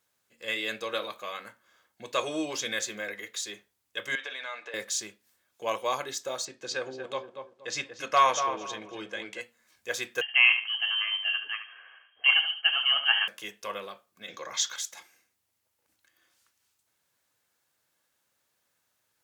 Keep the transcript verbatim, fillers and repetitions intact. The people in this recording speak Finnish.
Ei, en todellakaan. Mutta huusin esimerkiksi ja pyytelin anteeksi, kun alkoi ahdistaa sitten se huuto. Ja sitten taas huusin kuitenkin. Ja sitten todella niin kuin raskasta.